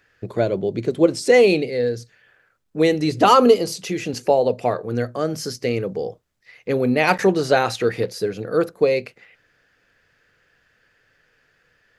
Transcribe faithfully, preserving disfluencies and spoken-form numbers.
incredible, because what it's saying is when these dominant institutions fall apart, when they're unsustainable, and when natural disaster hits, there's an earthquake,